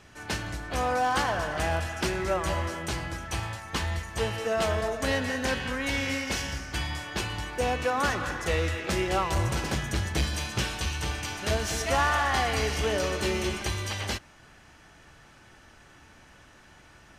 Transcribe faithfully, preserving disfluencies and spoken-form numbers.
or I'll have to roam with the wind and the breeze. They're going to take me home. The skies will be